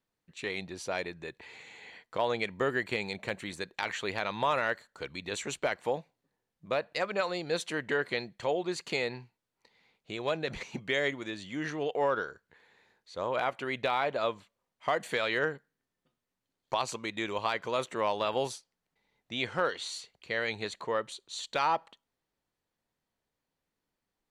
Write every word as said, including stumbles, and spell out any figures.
chain decided that calling it Burger King in countries that actually had a monarch could be disrespectful. But evidently, Mister Durkin told his kin he wanted to be buried with his usual order. So after he died of heart failure, possibly due to high cholesterol levels, the hearse carrying his corpse stopped